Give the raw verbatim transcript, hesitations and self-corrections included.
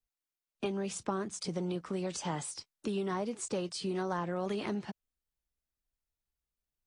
In response to the nuclear test, the United States unilaterally imposed